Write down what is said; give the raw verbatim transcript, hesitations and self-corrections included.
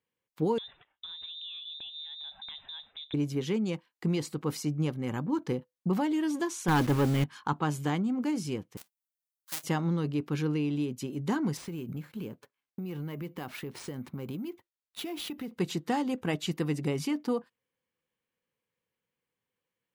поезд, передвижение к месту повседневной работы бывали раздосадованы опозданием газеты. Хотя многие пожилые леди и дамы средних лет, мирно обитавшие в Сент-Мэри-Мид, чаще предпочитали прочитывать газету